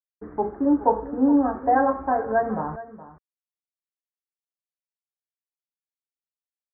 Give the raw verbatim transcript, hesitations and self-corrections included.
pouquinho em pouquinho, até ela sair lá embaixo.